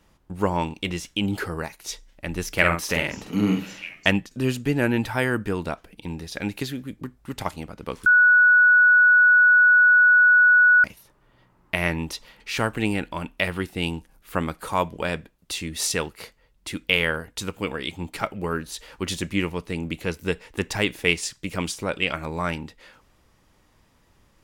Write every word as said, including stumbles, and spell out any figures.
wrong. It is incorrect. And this cannot stand. Mm. And there's been an entire build-up in this. And because we, we, we're, we're talking about the book. And sharpening it on everything from a cobweb to silk to air, to the point where you can cut words, which is a beautiful thing because the, the typeface becomes slightly unaligned.